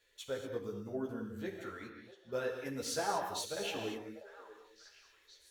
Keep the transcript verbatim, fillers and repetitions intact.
perspective of the Northern victory, but in the South especially,